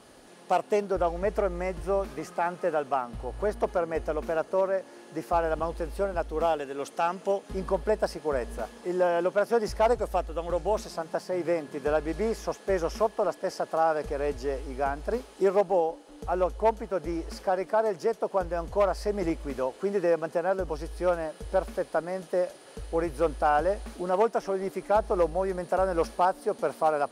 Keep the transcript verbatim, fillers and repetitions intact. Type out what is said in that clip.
partendo da un metro e mezzo distante dal banco. Questo permette all'operatore di fare la manutenzione naturale dello stampo in completa sicurezza. L'operazione di scarico è fatta da un robot sessantasei venti della B B sospeso sotto la stessa trave che regge i gantri. Il robot ha il compito di scaricare il getto quando è ancora semiliquido, quindi deve mantenerlo in posizione perfettamente orizzontale. Una volta solidificato lo movimenterà nello spazio per fare la